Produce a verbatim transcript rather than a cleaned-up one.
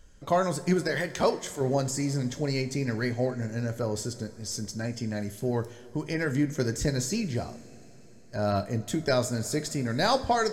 Cardinals, he was their head coach for one season in twenty eighteen, and Ray Horton, an N F L assistant since nineteen ninety-four, who interviewed for the Tennessee job uh, in two thousand sixteen, are now part of